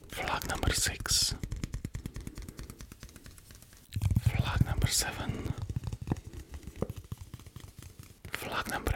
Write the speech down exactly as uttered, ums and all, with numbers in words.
Flag number six. Flag number seven. Flag number